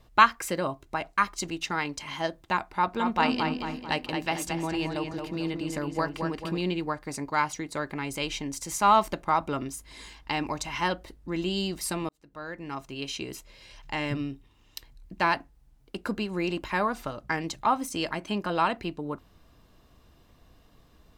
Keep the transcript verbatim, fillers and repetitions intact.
backs it up by actively trying to help that problem, problem by, in, by, by like by, investing by money in local, in local communities, communities or working work, with work. community workers and grassroots organisations to solve the problems um, or to help relieve some of the burden of the issues, um, that it could be really powerful. And obviously I think a lot of people would